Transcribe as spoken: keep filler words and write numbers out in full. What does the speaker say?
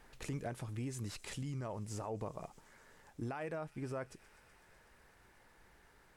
klingt einfach wesentlich cleaner und sauberer. Leider, wie gesagt,